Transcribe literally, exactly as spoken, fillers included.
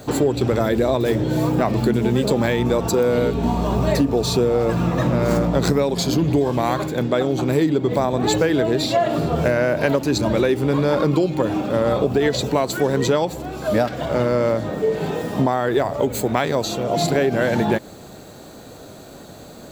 voor te bereiden. Alleen, nou, we kunnen er niet omheen dat uh, Tibos uh, uh, een geweldig seizoen doormaakt en bij ons een hele bepalende speler is. Uh, en dat is dan wel even een, een domper. Uh, op de eerste plaats voor hemzelf. Ja. Uh, maar ja, ook voor mij als, als trainer. En ik denk